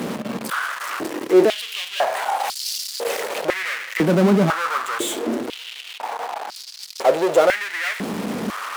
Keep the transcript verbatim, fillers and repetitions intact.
এটা এটার দাম হচ্ছে হাজার পঞ্চাশ। আর যদি জানাই